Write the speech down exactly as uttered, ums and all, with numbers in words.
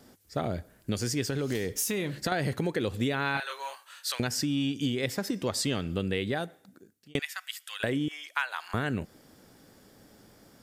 ¿sabes? No sé si eso es lo que... Sí. ¿Sabes? Es como que los diálogos son así. Y esa situación donde ella tiene esa pistola ahí a la mano.